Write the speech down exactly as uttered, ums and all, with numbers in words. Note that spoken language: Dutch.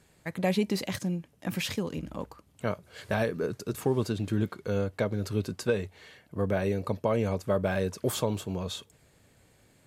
Daar zit dus echt een, een verschil in ook. Ja, nou, het, het voorbeeld is natuurlijk uh, kabinet Rutte twee. Waarbij je een campagne had waarbij het of Samsung was